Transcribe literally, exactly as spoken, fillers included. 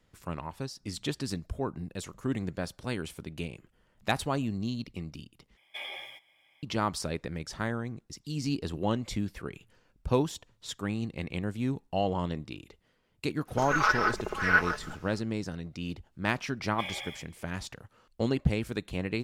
front office is just as important as recruiting the best players for the game. That's why you need Indeed. A job site that makes hiring as easy as one, two, three. Post, screen, and interview all on Indeed. Get your quality shortlist of candidates whose resumes on Indeed match your job description faster. Only pay for the candidate